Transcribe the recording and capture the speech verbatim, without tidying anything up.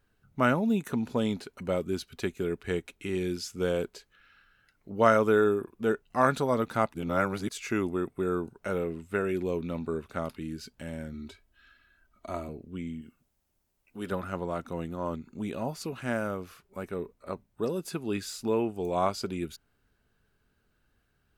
My only complaint about this particular pick is that while there there aren't a lot of copies, and it's true, we're we're at a very low number of copies, and uh, we we don't have a lot going on. We also have like a, a relatively slow velocity of